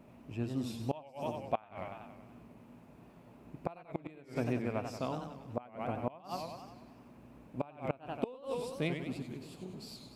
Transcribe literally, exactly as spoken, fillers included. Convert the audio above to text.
Jesus mostra o Pai. E para acolher essa revelação, vale para nós, vale para todos os tempos e pessoas.